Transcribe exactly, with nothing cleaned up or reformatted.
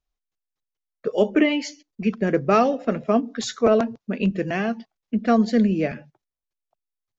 De opbrengst giet nei de bou fan in famkesskoalle mei ynternaat yn Tanzania.